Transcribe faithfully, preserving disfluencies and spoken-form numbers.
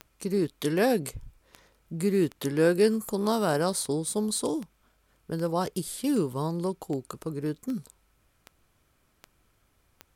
gruteløg. Gruteløgen kunne være så som så, men det var ikke uvanlig å koke på gruten.